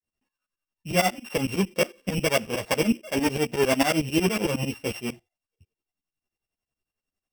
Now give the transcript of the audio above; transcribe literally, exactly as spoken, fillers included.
Hi ha, sens dubte, un debat referent a l'ús del programari lliure a l'administració.